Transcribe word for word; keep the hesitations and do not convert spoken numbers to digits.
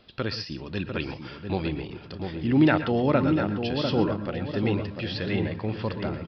espressivo del primo movimento, illuminato ora dalla luce solo apparentemente più serena e confortante